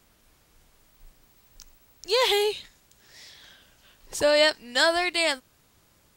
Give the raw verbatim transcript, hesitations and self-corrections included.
Yay! So, yep, another dance.